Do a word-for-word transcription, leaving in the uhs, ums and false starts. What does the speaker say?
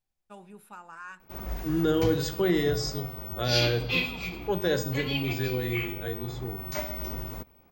Já ouviu falar? Não, eu desconheço. Ah, o que, que acontece no dia do museu aí, aí no sul?